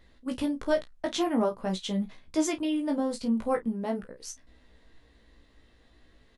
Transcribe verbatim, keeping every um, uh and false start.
we can put a general question designating the most important members.